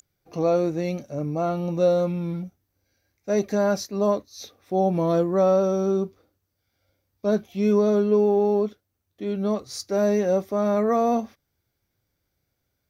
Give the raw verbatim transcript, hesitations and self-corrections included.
clothing among them. They cast lots for my robe. But you, O Lord, do not stay afar off.